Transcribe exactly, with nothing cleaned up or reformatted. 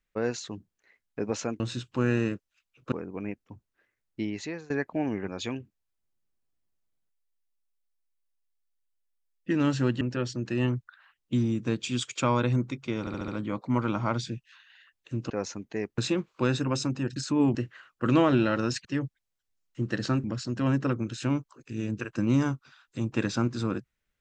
Eso es bastante, entonces puede, pues bonito. Y sí, esa sería como mi relación. sí, no, se oye bastante bien. Y de hecho yo he escuchado a varias gente que la, la, la lleva como a relajarse. Bastante, Pues sí, puede ser bastante divertido, pero no, la verdad es que, tío, interesante, bastante bonita la conversación, eh, entretenida e interesante sobre